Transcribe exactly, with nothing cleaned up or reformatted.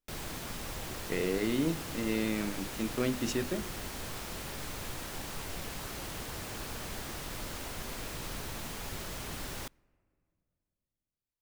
Ok, eh, ciento veintisiete.